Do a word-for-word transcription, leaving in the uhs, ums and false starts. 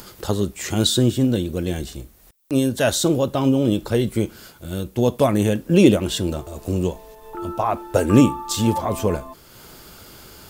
它是全身心的一个练习。你在生活当中，你可以去呃多锻炼一些力量性的工作，把本领激发出来。